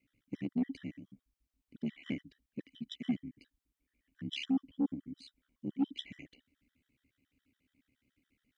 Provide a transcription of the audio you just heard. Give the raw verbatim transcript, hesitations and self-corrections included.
with a boar tail, with a head at each end, and sharp horns over each head.